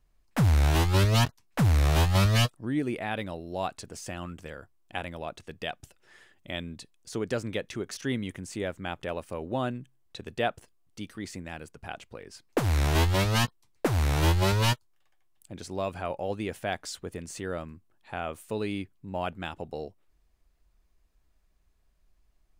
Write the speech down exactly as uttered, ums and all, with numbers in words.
Really adding a lot to the sound there, adding a lot to the depth. And so it doesn't get too extreme. You can see I've mapped L F O one to the depth, decreasing that as the patch plays. I just love how all the effects within Serum have fully mod mappable